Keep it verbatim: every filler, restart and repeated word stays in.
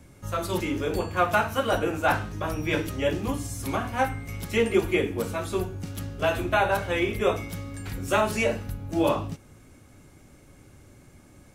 Samsung thì với một thao tác rất là đơn giản bằng việc nhấn nút Smart Hub trên điều khiển của Samsung là chúng ta đã thấy được giao diện của